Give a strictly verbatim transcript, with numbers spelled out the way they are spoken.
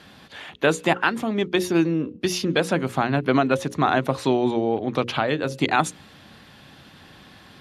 Dass der Anfang mir ein bisschen, bisschen besser gefallen hat, wenn man das jetzt mal einfach so, so unterteilt. Also die ersten